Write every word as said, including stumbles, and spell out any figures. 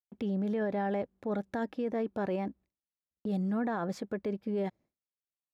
ടീമിലെ ഒരാളെ പുറത്താക്കിയതായി പറയാൻ എന്നോട് ആവശ്യപ്പെട്ടിരിക്കുകയാണ്.